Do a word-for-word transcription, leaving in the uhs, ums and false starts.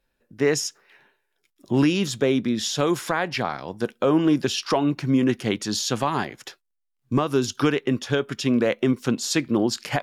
This leaves babies so fragile that only the strong communicators survived. Mothers good at interpreting their infant signals kept